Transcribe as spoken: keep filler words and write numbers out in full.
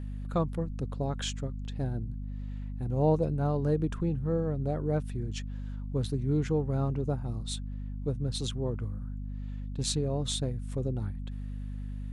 comfort the clock struck ten, and all that now lay between her and that refuge was the usual round of the house with Missus Wardour, to see all safe for the night.